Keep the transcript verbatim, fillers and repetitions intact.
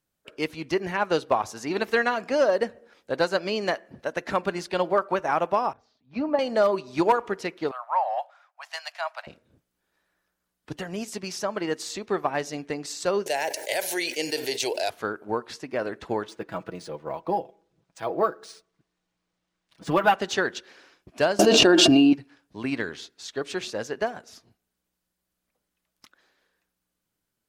if you didn't have those bosses, even if they're not good, that doesn't mean that, that the company's going to work without a boss. You may know your particular role within the company, but there needs to be somebody that's supervising things so that every individual effort works together towards the company's overall goal. That's how it works. So what about the church? Does the church need leaders? Scripture says it does.